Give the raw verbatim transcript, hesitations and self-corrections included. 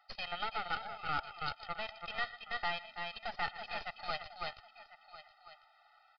Siellä lavalla uhraa introverttina tai, tai isosa, isosa tuet, tuet.